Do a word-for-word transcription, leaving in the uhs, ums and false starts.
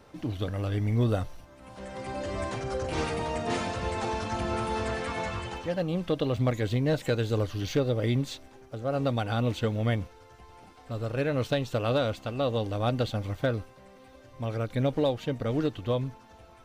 Us dono la benvinguda. Ja tenim totes les marquesines que des de l'associació de veïns es varen demanar en el seu moment. La darrera no està instal·lada, ha estat la del davant de Sant Rafel. Malgrat que no plou sempre a gust a tothom,